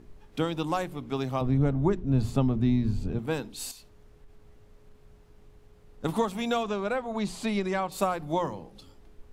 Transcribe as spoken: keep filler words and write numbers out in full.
during the life of Billie Holiday, who had witnessed some of these events. Of course, we know that whatever we see in the outside world,